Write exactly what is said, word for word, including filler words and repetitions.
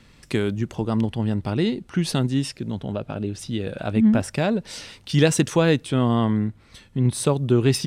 du programme dont on vient de parler, plus un disque dont on va parler aussi avec mmh. Pascal, qui là, cette fois, est un, une sorte de récit